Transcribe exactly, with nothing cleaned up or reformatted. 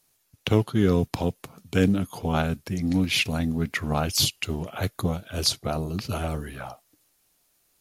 Tokyopop then acquired the English language rights to Aqua as well as Aria.